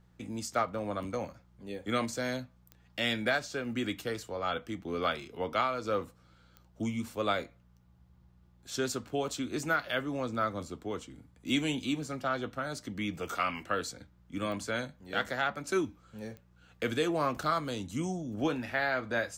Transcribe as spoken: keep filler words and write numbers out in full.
make me stop doing what I'm doing. Yeah. You know what I'm saying? And that shouldn't be the case for a lot of people. Like, regardless of who you feel like should support you, it's not, everyone's not going to support you. Even even sometimes your parents could be the common person. You know what I'm saying? Yeah. That could happen too. Yeah. If they weren't common, you wouldn't have that